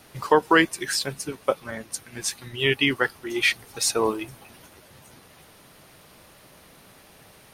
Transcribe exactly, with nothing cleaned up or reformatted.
It incorporates extensive wetlands and is a community recreation facility.